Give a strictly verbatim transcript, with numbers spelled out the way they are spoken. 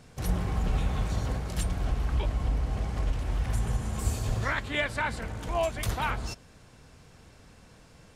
Iraqi assassin, closing fast!